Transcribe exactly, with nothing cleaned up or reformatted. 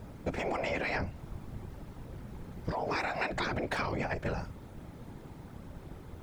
แล้วพี่มนต์หนีหรือยังเพราะว่าเรื่องนั้นกลายเป็นข่าวใหญ่ไปแล้ว